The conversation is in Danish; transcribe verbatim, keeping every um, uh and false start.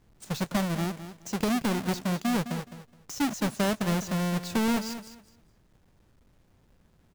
for så kommer vi ikke. Til gengæld, hvis man giver dem tid til at forberede sig metodisk,